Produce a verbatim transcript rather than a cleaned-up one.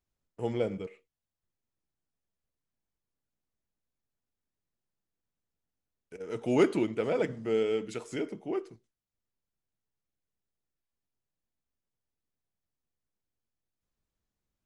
هوملاندر. قوته، انت مالك ب- بشخصيته، قوته.